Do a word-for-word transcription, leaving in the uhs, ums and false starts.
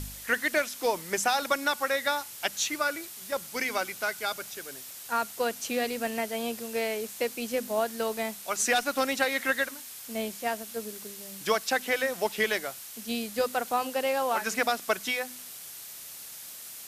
Cricketers को मिसाल बनना पड़ेगा, अच्छी वाली या बुरी वाली, ताकि आप अच्छे बने? आपको अच्छी वाली बनना चाहिए, क्योंकि इससे पीछे बहुत लोग हैं। और सियासत होनी चाहिए क्रिकेट में? नहीं, सियासत तो बिल्कुल नहीं। जो अच्छा खेले वो खेलेगा जी, जो परफॉर्म करेगा वो। और जिसके पास पर्ची है